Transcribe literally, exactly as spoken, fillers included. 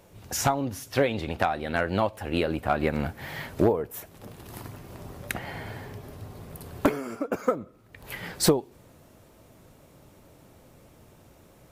sound strange in Italian, are not real Italian words. So